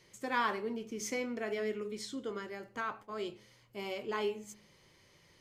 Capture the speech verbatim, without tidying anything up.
strade, quindi ti sembra di averlo vissuto, ma in realtà poi eh, l'hai